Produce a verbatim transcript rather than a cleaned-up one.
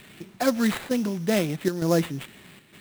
every single day if you're in relationship.